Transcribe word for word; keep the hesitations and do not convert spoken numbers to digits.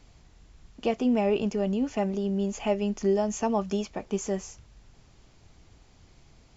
getting married into A new family means having to learn some of these practices